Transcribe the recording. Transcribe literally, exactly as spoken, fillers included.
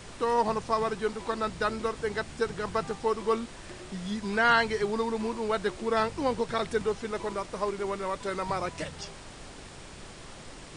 to hono fawara jonde ko nan dandorde gatte gabatte fodugol naange e wulawulo muɗum wadde courant ɗum on ko kalten do filla ko darta hawride wonde watta na mara kecce